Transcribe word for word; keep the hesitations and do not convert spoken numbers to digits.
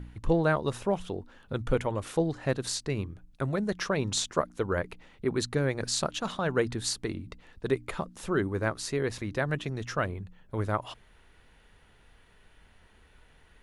He pulled out the throttle and put on a full head of steam, and when the train struck the wreck, it was going at such a high rate of speed that it cut through without seriously damaging the train and without